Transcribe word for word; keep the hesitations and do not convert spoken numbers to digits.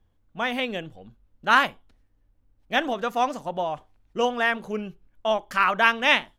ไม่ให้เงินผมได้งั้นผมจะฟ้องสคบโรงแรมคุณออกข่าวดังแน่